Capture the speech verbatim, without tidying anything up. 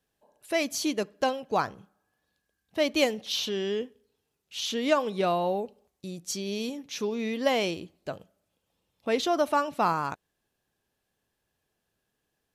废弃的灯管、废电池、食用油以及厨余类等。回收的方法